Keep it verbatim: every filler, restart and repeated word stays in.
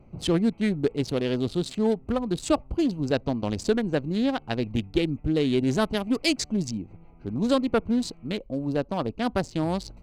Sur YouTube et sur les réseaux sociaux, plein de surprises vous attendent dans les semaines à venir avec des gameplays et des interviews exclusives. Je ne vous en dis pas plus, mais on vous attend avec impatience.